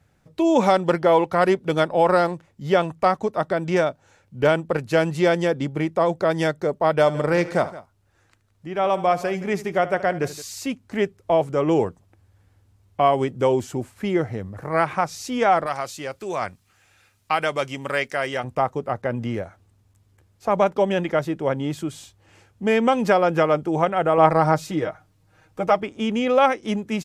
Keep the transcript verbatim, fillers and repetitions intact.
Tuhan bergaul karib dengan orang yang takut akan Dia, dan perjanjiannya diberitahukannya kepada mereka. Di dalam bahasa Inggris dikatakan, the secret of the Lord are with those who fear Him. Rahasia-rahasia Tuhan ada bagi mereka yang takut akan Dia. Sahabat kaum yang dikasihi Tuhan Yesus, memang jalan-jalan Tuhan adalah rahasia. Tetapi inilah inti